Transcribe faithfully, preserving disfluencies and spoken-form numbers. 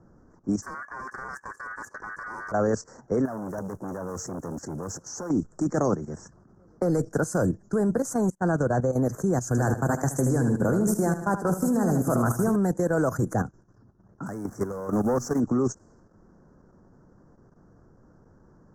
Y otra vez en la unidad de cuidados intensivos. Soy Quique Rodríguez. Electrosol, tu empresa instaladora de energía solar para Castellón y provincia, patrocina la información meteorológica. Hay cielo nuboso incluso.